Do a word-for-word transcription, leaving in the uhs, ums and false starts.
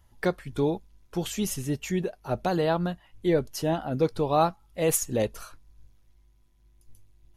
Caputo poursuit ses études à Palerme et obtient un doctorat ès lettres.